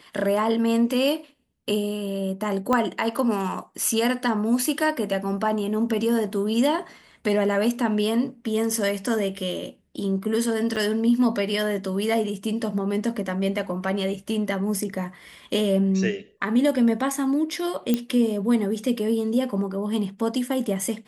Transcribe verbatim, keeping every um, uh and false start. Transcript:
Realmente, eh, tal cual, hay como cierta música que te acompaña en un periodo de tu vida, pero a la vez también pienso esto de que incluso dentro de un mismo periodo de tu vida hay distintos momentos que también te acompaña distinta música. Eh, Sí, a mí lo que me pasa mucho es que, bueno, viste que hoy en día como que vos en Spotify te haces